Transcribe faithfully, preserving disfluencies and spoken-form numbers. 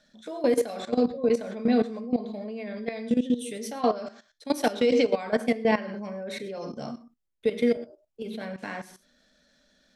周围小时候周围小时候没有什么跟我同龄人，但是就是学校的，从小学一起玩儿到现在的朋友是有的。对，这种可以算发小。